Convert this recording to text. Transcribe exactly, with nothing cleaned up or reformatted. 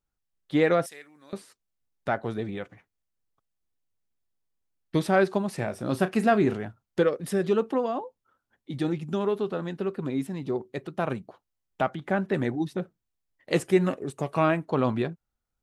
Quiero hacer unos tacos de birria. Tú sabes cómo se hacen, o sea, ¿qué es la birria? Pero, o sea, yo lo he probado y yo ignoro totalmente lo que me dicen y yo, esto está rico, está picante, me gusta. Es que no, es que acá en Colombia.